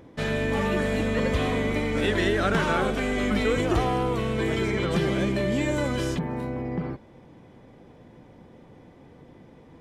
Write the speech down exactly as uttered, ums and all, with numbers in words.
Maybe, I don't know. I'm sure it's good. I just get the wrong way.